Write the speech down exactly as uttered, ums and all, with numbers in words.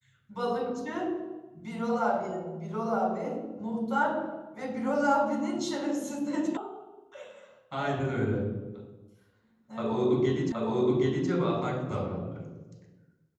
Balıkçı, Birol abi, Birol abi, muhtar ve Birol abinin şerefsizleri. Aynen öyle. Abi o, Evet. o gelince, abi o, o gelince bana farklı davrandılar.